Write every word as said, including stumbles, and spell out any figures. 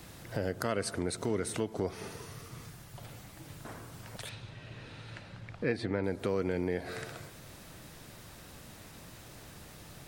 kahdeskymmeneskuudes luku. Ensimmäinen, toinen, niin